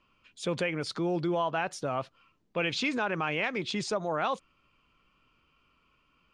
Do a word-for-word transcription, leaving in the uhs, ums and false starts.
still take them to school, do all that stuff. But if she's not in Miami, she's somewhere else,